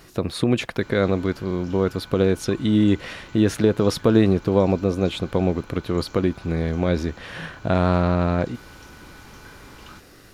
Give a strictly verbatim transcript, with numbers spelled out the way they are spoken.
там сумочка такая, она будет, бывает, воспаляется. И если это воспаление, то вам однозначно помогут противовоспалительные мази.